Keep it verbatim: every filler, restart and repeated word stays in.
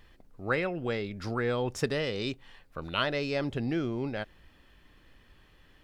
railway drill today from nine a m to noon.